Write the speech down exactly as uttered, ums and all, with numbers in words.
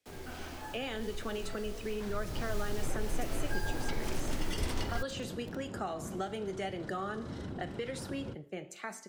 And the twenty twenty-three North Carolina Sunset Signature Series. Publishers Weekly calls Loving the Dead and Gone a bittersweet and fantastic